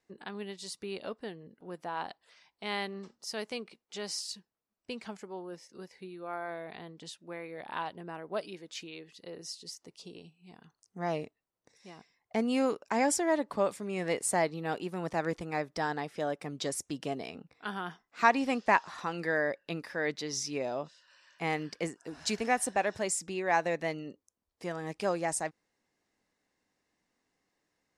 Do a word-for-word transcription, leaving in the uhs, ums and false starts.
I'm going to just be open with that. And so I think just being comfortable with, with who you are and just where you're at, no matter what you've achieved, is just the key. Yeah. Right. Yeah. And you, I also read a quote from you that said, you know, even with everything I've done, I feel like I'm just beginning. Uh-huh. How do you think that hunger encourages you? And is, do you think that's a better place to be rather than feeling like, oh, yes, I've